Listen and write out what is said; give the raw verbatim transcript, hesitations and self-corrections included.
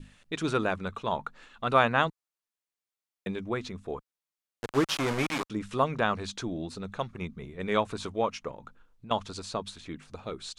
It was eleven o'clock, and I announced and waiting for him, at which he immediately flung down his tools and accompanied me in the office of watchdog, not as a substitute for the host.